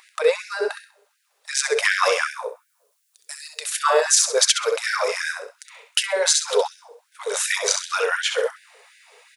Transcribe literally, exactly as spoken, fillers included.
But England is a Gallia, and in defiance of Mister Le Gallia, cares little for the things of literature.